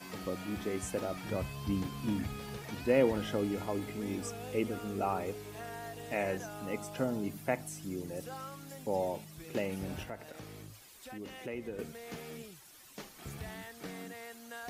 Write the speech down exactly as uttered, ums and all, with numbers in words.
for D J Setup dot D E. Today I want to show you how you can use Ableton Live as an external effects unit for playing in Traktor. You would play the